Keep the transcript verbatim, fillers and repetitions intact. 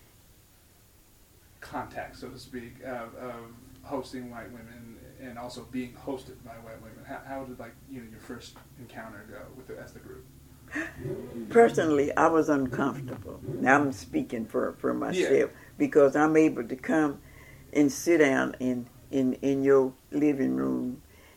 context, so to speak, of, of hosting white women and also being hosted by white women? How, how did like you know your first encounter go with the, as the group? Personally, I was uncomfortable. Now I'm speaking for, for myself yeah. because I'm able to come and sit down in, in, in your living room